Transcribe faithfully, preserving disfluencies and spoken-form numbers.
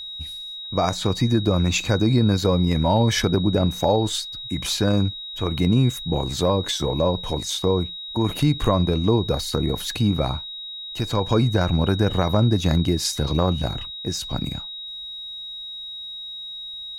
و اساتید دانشکده نظامی ما شده بودن فاست، ایبسن، تورگنیف، بالزاک، زولا، تولستوی، گورکی، پراندلو، داستایوفسکی و کتاب‌هایی در مورد روند جنگ استقلال در اسپانیا.